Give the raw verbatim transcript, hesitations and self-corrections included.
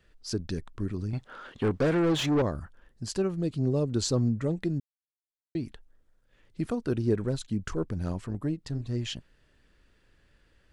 said Dick brutally. "You're better as you are, instead of making love to some drunken street." He felt that he had rescued Torpenhow from great temptation.